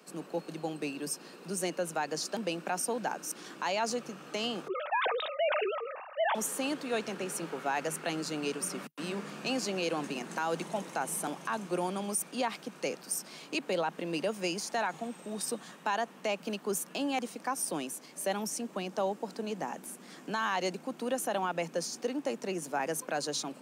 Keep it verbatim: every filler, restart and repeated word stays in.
No Corpo de Bombeiros, duzentas vagas também para soldados. Aí a gente tem cento e oitenta e cinco vagas para engenheiro civil, engenheiro ambiental, de computação, agrônomos e arquitetos. E pela primeira vez terá concurso para técnicos em edificações. Serão cinquenta oportunidades. Na área de cultura serão abertas trinta e três vagas para gestão